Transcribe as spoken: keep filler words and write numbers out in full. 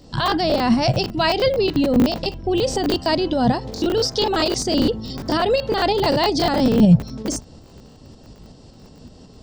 आ गया है। एक वायरल वीडियो में एक पुलिस अधिकारी द्वारा जुलूस के माइक से ही धार्मिक नारे लगाए जा रहे हैं।